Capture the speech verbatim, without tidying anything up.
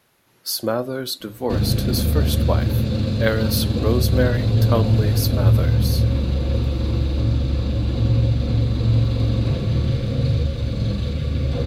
Smathers divorced his first wife, heiress Rosemary Townley Smathers.